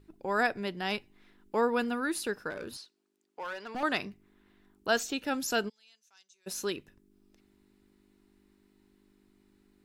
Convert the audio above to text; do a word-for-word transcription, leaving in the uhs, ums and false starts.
or at midnight, or when the rooster crows, or in the morning, lest he come suddenly and find you asleep.